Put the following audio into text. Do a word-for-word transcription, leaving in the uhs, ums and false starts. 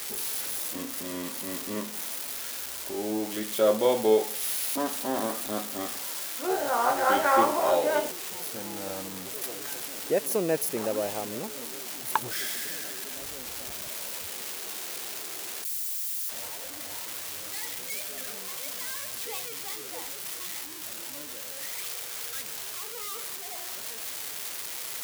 Kuglica Bobo. Jetzt so ein Netzding dabei haben, ne?